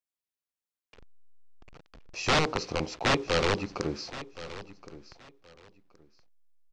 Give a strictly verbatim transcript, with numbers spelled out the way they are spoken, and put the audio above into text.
Все о костромской породе крыс.